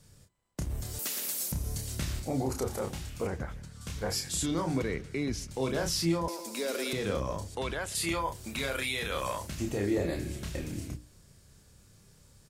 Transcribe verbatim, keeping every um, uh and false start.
Un gusto estar por acá. Gracias. Su nombre es Horacio Guerriero. Horacio Guerriero. Si te vienen en